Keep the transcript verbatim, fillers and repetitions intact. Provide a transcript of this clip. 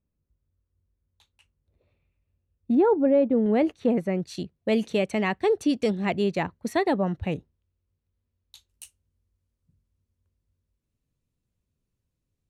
Yau biredin Welkiya zan ci. Welkiya tana kan titin Hadeja kusa da Banfai.